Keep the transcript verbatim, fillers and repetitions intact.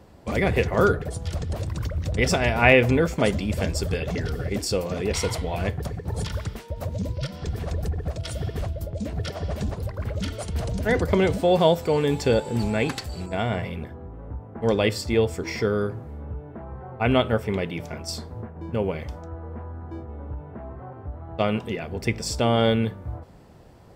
Well, I got hit hard. I guess I, I have nerfed my defense a bit here, right? So I guess that's why. Alright, we're coming at full health going into night nine. More lifesteal for sure. I'm not nerfing my defense. No way. Stun, yeah, we'll take the stun.